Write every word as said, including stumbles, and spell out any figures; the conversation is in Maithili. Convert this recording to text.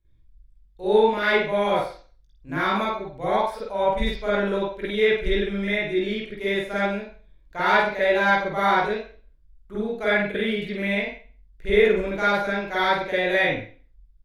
ओ माय बॉस नामक बॉक्स ऑफिस पर लोकप्रिय फिल्ममे दिलीप के सङ्ग काज कयलाक बाद टू कंट्रीजमे फेर हुनका सङ्ग काज कयलनि।